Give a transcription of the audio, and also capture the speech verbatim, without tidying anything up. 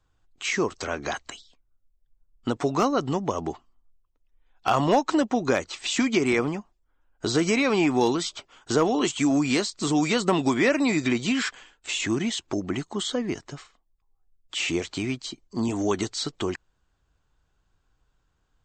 Черт рогатый. Напугал одну бабу. А мог напугать всю деревню. За деревней волость, за волостью уезд, за уездом губернию и, глядишь, всю республику Советов. Черти ведь не водятся только